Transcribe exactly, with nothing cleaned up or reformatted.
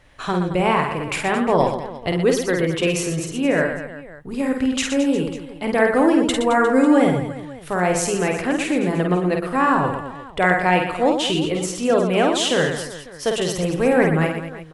hung back and trembled and whispered in Jason's ear, "We are betrayed and are going to our ruin, for I see my countrymen among the crowd, dark-eyed Colchi in steel mail shirts, such as they wear in my